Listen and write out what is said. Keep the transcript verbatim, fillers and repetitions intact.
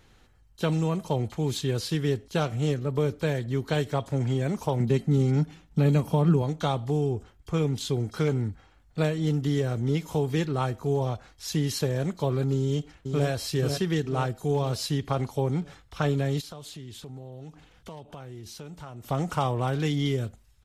จำนวนของผู้เสียชีวิตจากเหตุระเบิดแตกอยู่ใกล้กับโรงเรียนของเด็กหญิงในนครหลวงกาบูเพิ่มสูงขึ้นและอินเดียมีโควิดหลายกว่า สี่แสน กรณีและเสียชีวิตหลายกว่า สี่พัน คนภายในยี่สิบสี่ชั่วโมงต่อไปเชิญท่านฟังข่าวรายละเอียด